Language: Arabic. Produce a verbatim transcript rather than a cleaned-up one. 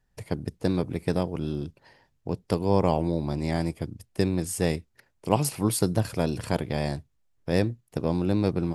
اللي كانت بتتم قبل كده وال... والتجارة عموما يعني كانت بتتم ازاي، تلاحظ الفلوس الداخلة اللي خارجة يعني، فاهم، تبقى ملم